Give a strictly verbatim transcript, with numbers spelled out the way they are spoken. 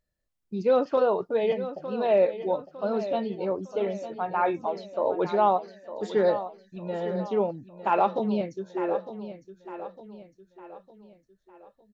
你这个说的我特别认同，因为我朋友圈里也有一些人喜欢打羽毛球，我知道就是你们这种打到后面就是